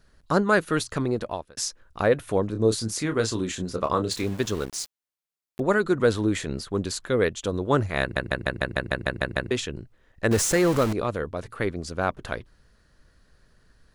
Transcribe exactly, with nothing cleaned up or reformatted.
On my first coming into office, I had formed the most sincere resolutions of honesty and vigilance. But what are good resolutions when discouraged on the one hand and, and, and, and, and, and, and ambition, and assailed on the other by the cravings of appetite?